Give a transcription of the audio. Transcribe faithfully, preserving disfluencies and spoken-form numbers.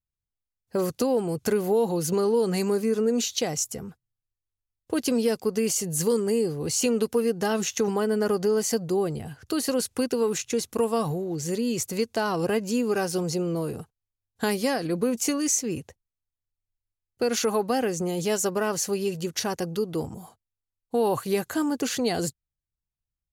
Втому, тривогу змило неймовірним щастям. Потім я кудись дзвонив, усім доповідав, що в мене народилася доня. Хтось розпитував щось про вагу, зріст, вітав, радів разом зі мною. А я любив цілий світ. Першого березня я забрав своїх дівчаток додому. Ох, яка метушня!